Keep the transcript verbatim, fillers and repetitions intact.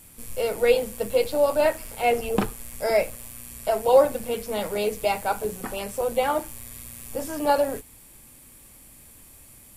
it raised the pitch a little bit as you, or it, it lowered the pitch and then it raised back up as the fan slowed down. This is another